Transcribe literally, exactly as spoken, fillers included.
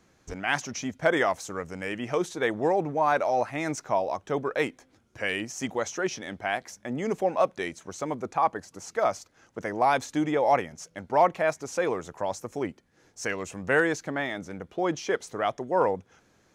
And Master Chief Petty Officer of the Navy hosted a worldwide all-hands call October eighth. Pay, sequestration impacts, and uniform updates were some of the topics discussed with a live studio audience and broadcast to sailors across the fleet. Sailors from various commands and deployed ships throughout the world